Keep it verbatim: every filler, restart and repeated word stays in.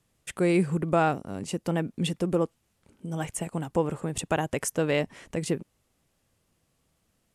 jejich hudba, že to, ne, že to bylo no lehce jako na povrchu, mi připadá textově, takže